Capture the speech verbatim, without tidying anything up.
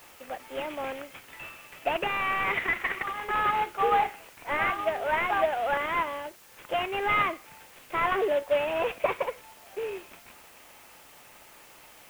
Buat diamond. Dadah. Mana kue? Agak agak wah. Kene Mas. Salah lo kue.